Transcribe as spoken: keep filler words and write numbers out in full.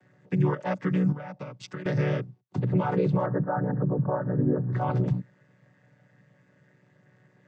In your afternoon wrap-up, straight ahead. The commodities markets are an integral part of the U S economy.